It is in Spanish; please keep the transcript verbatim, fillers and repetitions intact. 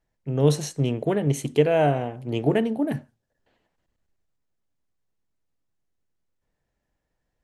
No usas ninguna, ni siquiera ninguna, ninguna.